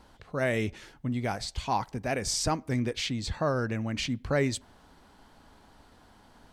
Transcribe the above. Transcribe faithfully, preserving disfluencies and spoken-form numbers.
pray when you guys talk, that that is something that she's heard. And when she prays